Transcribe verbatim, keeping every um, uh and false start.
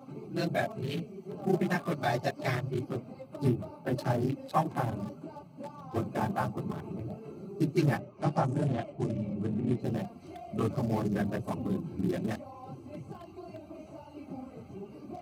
เรื่องแบบนี้ผู้พิทักษ์กฎหมายจัดการดีสุดจริงไปใช้ช่องทางกฎการตามกฎหมายจริงๆอ่ะถ้าฟังเรื่องเนี้ยคุณเวนดี้ใช่ไหมโดนขโมยเงินไปสองหมื่นเหรียญเนี่ย